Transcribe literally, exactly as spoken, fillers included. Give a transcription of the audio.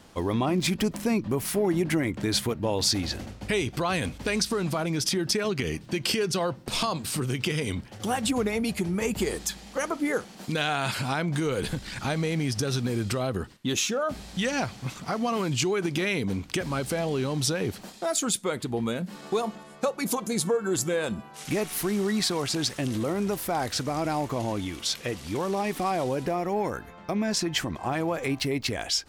reminds you to think before you drink this football season. Hey, Brian, thanks for inviting us to your tailgate. The kids are pumped for the game. Glad you and Amy can make it. Grab a beer. Nah, I'm good. I'm Amy's designated driver. You sure? Yeah, I want to enjoy the game and get my family home safe. That's respectable, man. Well, help me flip these burgers then. Get free resources and learn the facts about alcohol use at your life iowa dot org. A message from Iowa H H S.